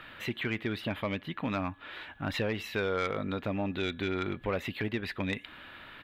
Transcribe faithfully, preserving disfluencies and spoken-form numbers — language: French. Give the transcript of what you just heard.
Sécurité aussi informatique, on a un, un service euh, notamment de, de pour la sécurité parce qu'on est